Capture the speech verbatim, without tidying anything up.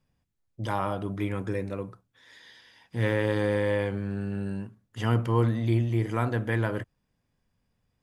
da Dublino a Glendalough. Ehm, diciamo che proprio l'I- l'Irlanda è bella